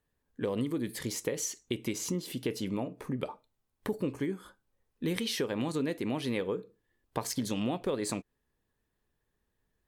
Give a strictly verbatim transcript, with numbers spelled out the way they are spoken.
Leur niveau de tristesse était significativement plus bas. Pour conclure, les riches seraient moins honnêtes et moins généreux parce qu'ils ont moins peur des sanctions.